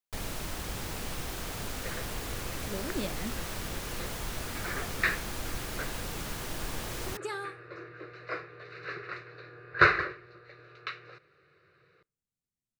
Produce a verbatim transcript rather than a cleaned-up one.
龙眼。香蕉。